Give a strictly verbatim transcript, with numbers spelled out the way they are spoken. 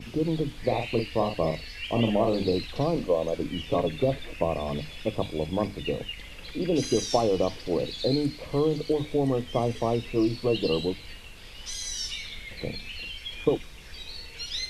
didn't exactly prop up on the modern-day crime drama that you shot a guest spot on a couple of months ago. Even if you're fired up for it, any current or former sci-fi series regular will... Okay. So,